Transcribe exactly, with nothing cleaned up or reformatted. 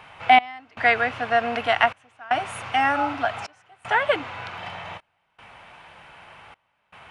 and a great way for them to get exercise. And let's just get started.